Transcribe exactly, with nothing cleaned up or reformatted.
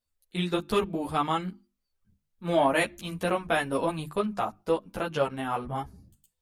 Il dottor Buchanan muore interrompendo ogni contatto tra John e Alma.